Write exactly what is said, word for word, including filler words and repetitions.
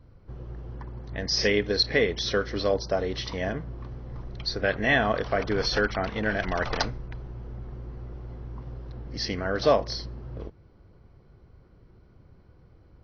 and save this page, search results dot H T M, so that now if I do a search on internet marketing, you see my results.